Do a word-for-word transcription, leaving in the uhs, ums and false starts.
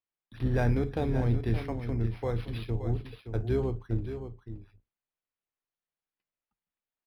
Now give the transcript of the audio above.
Il a notamment été champion de Croatie sur route à deux reprises.